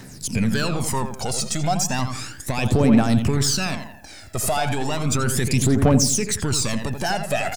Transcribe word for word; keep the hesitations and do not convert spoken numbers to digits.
It's been available for close to two months now, five point nine percent. The five to elevens are at fifty-three point six percent, but that vaccine